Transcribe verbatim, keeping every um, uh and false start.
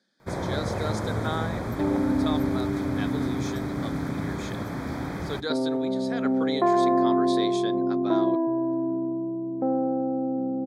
It's just Dustin and I, and we're going to talk about the evolution of leadership. So Dustin, we just had a pretty interesting conversation about